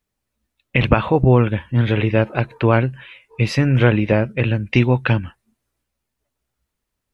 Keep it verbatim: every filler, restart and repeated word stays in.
El bajo Volga en realidad actual es en realidad el antiguo Kama.